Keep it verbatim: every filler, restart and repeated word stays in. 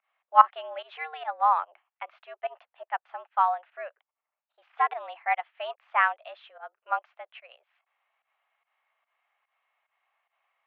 Walking leisurely along and stooping to pick up some fallen fruit, he suddenly heard a faint sound issue amongst the trees.